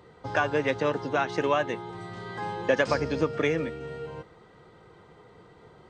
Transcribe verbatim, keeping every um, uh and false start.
का ग, ज्याच्यावर तुझा आशीर्वाद आहे, ज्याच्या पाठी तुझं प्रेम आहे,